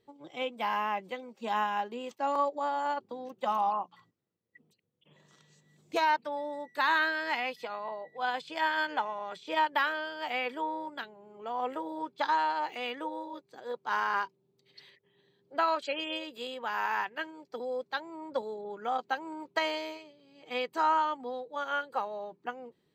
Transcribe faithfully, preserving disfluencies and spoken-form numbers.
em già dân thia li tô wa tu cho thia tu ca e sho wa xia lo xia da e lu nang lo lu cha e lu zơ ba đô sĩ gì và năng tu tăng tu lo tăng tê e cho mu quan cầu năng